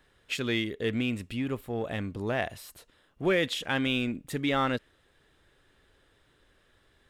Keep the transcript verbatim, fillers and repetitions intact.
Actually, it means beautiful and blessed, which, I mean, to be honest,